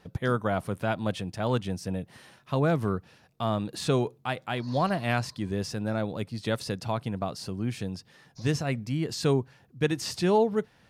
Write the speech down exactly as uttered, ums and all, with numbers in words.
a paragraph with that much intelligence in it. However, um, so I, I want to ask you this, and then I, like Jeff said, talking about solutions, this idea, so, but it's still, re-